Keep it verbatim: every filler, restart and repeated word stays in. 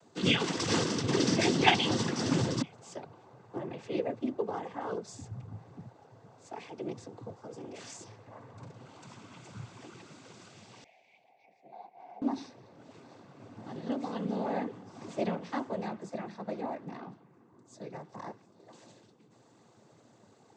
you know, very tiny. So one of my favorite people bought a house, so I had to make some cool closing gifts. Wanted a lawnmower, because they don't have one now, because they don't have a yard now. So we got that.